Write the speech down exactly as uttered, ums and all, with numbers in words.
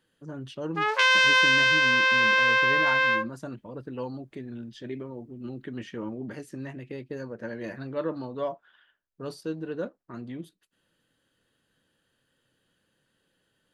مثلا شرم، بحيث ان احنا ن- نبقى في غنى عن مثلا الحوارات اللي هو ممكن الشاليه يبقى موجود ممكن مش يبقى موجود، بحيث ان احنا كده كده نبقى تمام. يعني احنا نجرب موضوع راس سدر ده عند يوسف.